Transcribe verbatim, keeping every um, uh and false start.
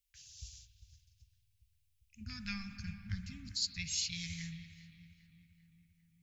гадалка одиннадцатая серия.